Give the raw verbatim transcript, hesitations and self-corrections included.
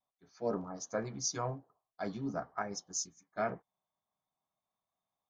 que forma esta división ayuda a especificar